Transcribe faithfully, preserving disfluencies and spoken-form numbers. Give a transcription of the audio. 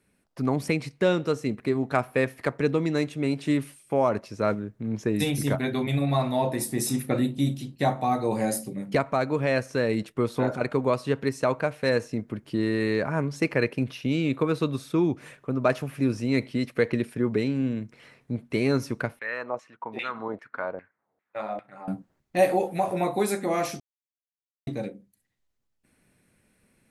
tu não sente tanto assim, porque o café fica predominantemente forte, sabe? Não sei Sim, sim, explicar. predomina uma nota específica ali que, que, que apaga o resto, né? Que apaga o resto, é. E, tipo, eu sou um cara É. que eu gosto de apreciar o café, assim, porque, ah, não sei, cara, é quentinho. E como eu sou do sul, quando bate um friozinho aqui, tipo, é aquele frio bem intenso, e o café, nossa, ele combina Sim. muito, cara. Ah, ah. É, o- uma, uma coisa que eu acho, cara,